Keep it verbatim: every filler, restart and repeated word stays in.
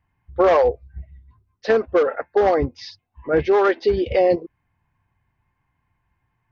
Pro. Temper appoints majority and